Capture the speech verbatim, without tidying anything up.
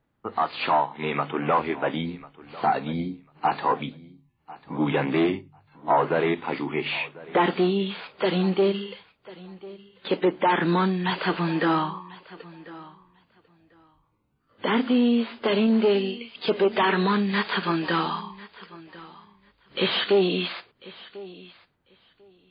از شاه نعمت الله ولی سعدی عطابی. گوینده آذر پژوهش. دردیست در این دل که به درمان نتوان داد، دردیست در این دل که به درمان نتوان داد، عشقیست